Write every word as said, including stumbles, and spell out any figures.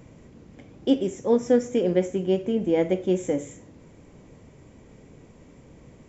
It is also still investigating the other cases